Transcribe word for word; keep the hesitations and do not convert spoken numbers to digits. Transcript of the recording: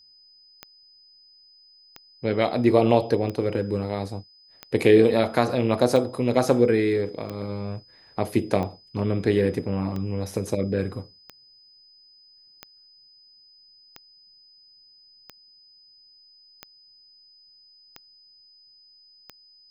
Poi, ma- dico a notte quanto verrebbe una casa. Perché io a casa, una casa, una casa vorrei eh, affittare, non non pagare tipo una, una stanza d'albergo.